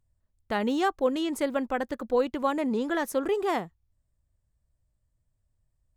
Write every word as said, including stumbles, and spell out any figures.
தனியா பொன்னியின் செல்வன் படத்துக்கு போய்ட்டு வான்னு நீங்களா சொல்றீங்க?